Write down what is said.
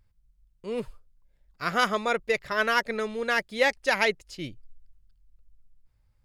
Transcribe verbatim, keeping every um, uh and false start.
उह, अहाँ हमर पेखानाक नमूना किएक चाहैत छी?